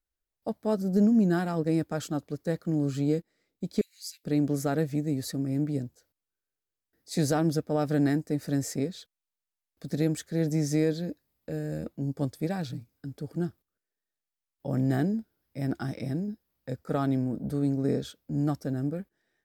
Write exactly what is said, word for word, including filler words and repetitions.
Ou pode denominar alguém apaixonado pela tecnologia e que a usa para embelezar a vida e o seu meio ambiente. Se usarmos a palavra Nantes em francês, poderemos querer dizer uh, um ponto de viragem, un tournant. Ou N A N, N I N, acrónimo do inglês Not a Number,